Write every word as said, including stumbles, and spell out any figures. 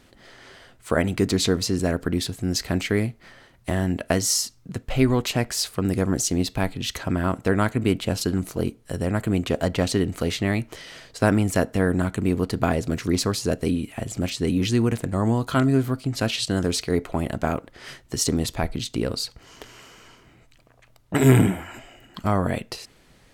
for any goods or services that are produced within this country. And as the payroll checks from the government stimulus package come out, they're not going to be adjusted inflate. They're not going to be adjusted inflationary. So that means that they're not going to be able to buy as much resources that they as much as they usually would if a normal economy was working. So that's just another scary point about the stimulus package deals. All right.